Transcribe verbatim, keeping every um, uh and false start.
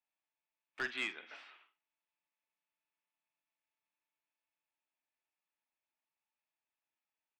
for Jesus.